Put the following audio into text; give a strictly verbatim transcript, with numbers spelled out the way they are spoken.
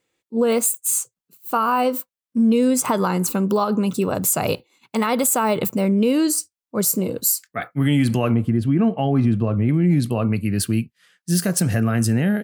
lists five news headlines from BlogMickey website, and I decide if they're news or snooze. Right. We're going to use BlogMickey this week. We don't always use BlogMickey. We're going to use BlogMickey this week. This has got some headlines in there.